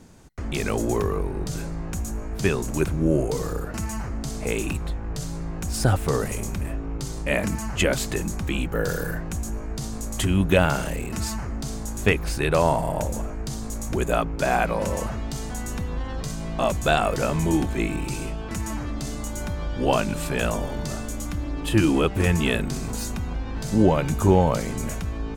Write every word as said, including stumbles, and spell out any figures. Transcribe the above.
In a world filled with war, hate, suffering, and Justin Bieber, two guys fix it all with a battle about a movie. One film, two opinions, one coin,